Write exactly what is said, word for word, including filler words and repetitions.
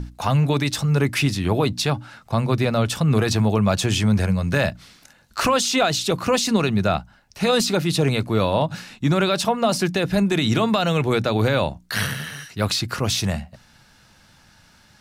광고 뒤 첫 노래 퀴즈 요거 있죠. 광고 뒤에 나올 첫 노래 제목을 맞춰주시면 되는 건데 크러쉬 아시죠? 크러쉬 노래입니다. 태연 씨가 피처링했고요. 이 노래가 처음 나왔을 때 팬들이 이런 반응을 보였다고 해요. 크, 역시 크러쉬네.